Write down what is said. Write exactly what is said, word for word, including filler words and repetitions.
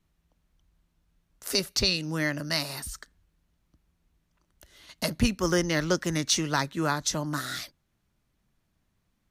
fifteen wearing a mask. And people in there looking at you like you out your mind.